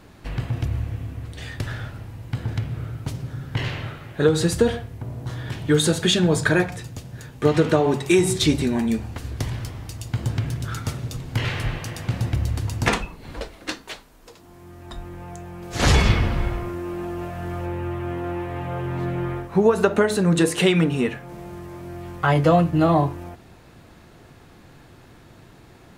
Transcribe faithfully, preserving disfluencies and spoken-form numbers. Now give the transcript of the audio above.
Hello, sister. Your suspicion was correct. Brother Dawood is cheating on you. Who was the person who just came in here? I don't know.